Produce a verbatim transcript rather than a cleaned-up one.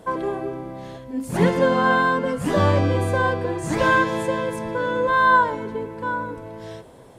And sit around beside me, circumstances collide.